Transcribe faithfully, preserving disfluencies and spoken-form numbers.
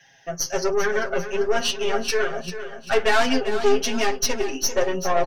As a learner of English and German, I value engaging activities that involve